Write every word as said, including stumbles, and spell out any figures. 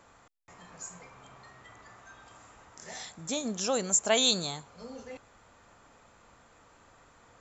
день джой настроение